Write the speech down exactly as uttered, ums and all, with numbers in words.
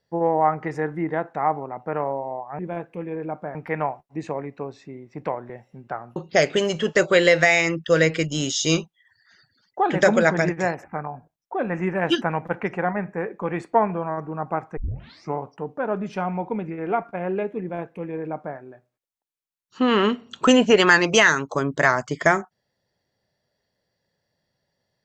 può anche servire a tavola, però si va a togliere la pentola, anche no, di solito si, si toglie intanto. Ok, quindi tutte quelle ventole che dici, Quelle tutta quella comunque gli parte. restano, quelle gli restano perché chiaramente corrispondono ad una parte sotto, però diciamo, come dire, la pelle, tu gli vai a togliere la pelle. Mm, quindi ti rimane bianco in pratica?